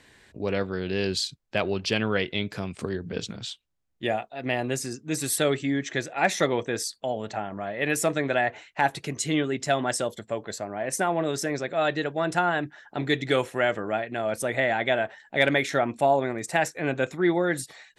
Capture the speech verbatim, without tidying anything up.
whatever it is that will generate income for your business. Yeah, man, this is this is so huge because I struggle with this all the time, right? And it's something that I have to continually tell myself to focus on, right? It's not one of those things like, oh, I did it one time, I'm good to go forever, right? No, it's like, hey, I gotta I gotta make sure I'm following on these tasks. And the three words